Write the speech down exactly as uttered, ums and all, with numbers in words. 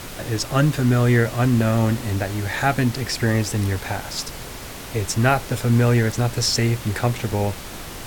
that is unfamiliar, unknown, and that you haven't experienced in your past. It's not the familiar, it's not the safe and comfortable